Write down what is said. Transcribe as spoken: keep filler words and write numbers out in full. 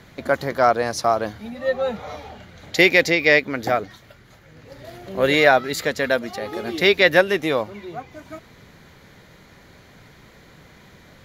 इकट्ठे कर रहे हैं सारे। ठीक है ठीक है, एक मिनट झाल। और ये आप इसका चढ़ा भी चेक करें। ठीक है, जल्दी थी हो।